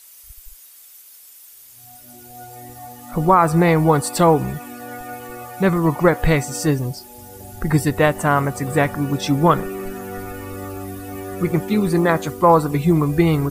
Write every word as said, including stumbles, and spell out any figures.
A wise man once told me, never regret past decisions, because at that time it's exactly what you wanted. We confuse the natural flaws of a human being with